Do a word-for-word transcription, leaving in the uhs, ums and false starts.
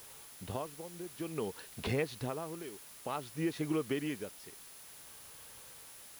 ধস বন্ধের জন্য ঘেঁস ঢালা হলেও পাশ দিয়ে সেগুলো বেরিয়ে যাচ্ছে।